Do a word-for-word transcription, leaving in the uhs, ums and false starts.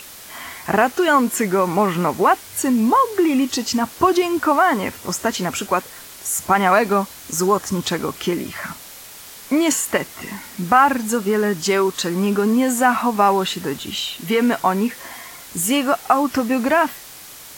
Ratujący go możnowładcy mogli liczyć na podziękowanie w postaci na przykład wspaniałego złotniczego kielicha. Niestety, bardzo wiele dzieł Czerniego nie zachowało się do dziś. Wiemy o nich z jego autobiografii.